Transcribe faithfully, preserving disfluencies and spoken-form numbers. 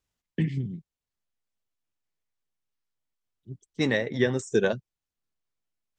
Yine yanı sıra